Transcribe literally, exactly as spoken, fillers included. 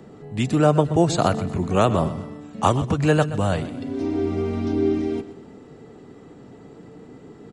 Dito lamang po sa ating programang Ang Paglalakbay.